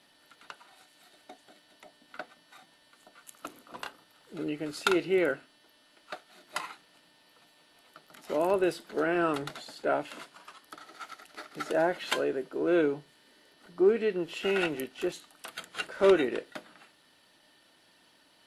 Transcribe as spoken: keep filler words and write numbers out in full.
And you can see it here. So all this brown stuff is actually the glue. The glue didn't change, it just coated it.